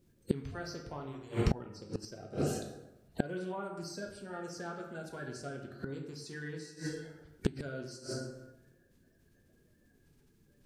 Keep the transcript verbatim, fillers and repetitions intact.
impress upon you the importance of the Sabbath. Now, there's a lot of deception around the Sabbath, and that's why I decided to create this series, because